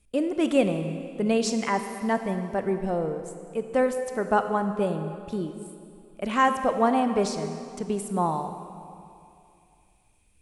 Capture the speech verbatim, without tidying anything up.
In the beginning, the nation asks nothing but repose. It thirsts for but one thing, peace. It has but one ambition, to be small.